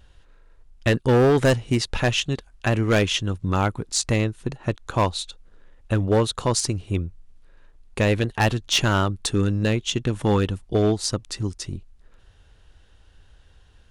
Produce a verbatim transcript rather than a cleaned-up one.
and all that his passionate adoration of Margaret Stanford had cost, and was costing him, gave an added charm to a nature devoid of all subtlety.